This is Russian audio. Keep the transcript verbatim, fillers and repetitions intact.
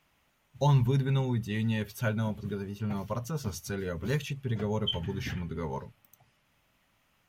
Он выдвинул идею неофициального подготовительного процесса с целью облегчить переговоры по будущему договору.